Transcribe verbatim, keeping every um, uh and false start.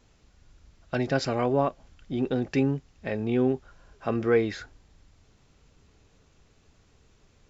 Anita Sarawak Ying E Ding and Neil Humphreys